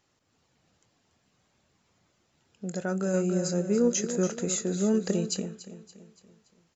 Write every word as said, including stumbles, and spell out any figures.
дорогая я забил четвертый сезон третья